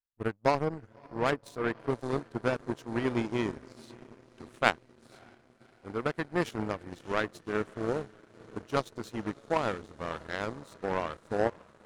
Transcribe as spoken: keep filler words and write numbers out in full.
But at bottom, rights are equivalent to that which really is, to facts. And the recognition of his rights, therefore, the justice he requires of our hands for our thought,